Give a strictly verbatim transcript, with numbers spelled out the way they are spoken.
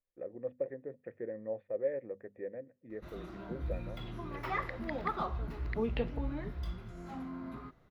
Algunos pacientes prefieren no saber lo que tienen y eso dificulta, ¿no? Uy, ¿qué ponen?